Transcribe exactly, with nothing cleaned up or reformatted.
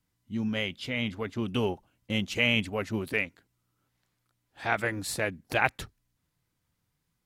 You may change what you do and change what you think. Having said that,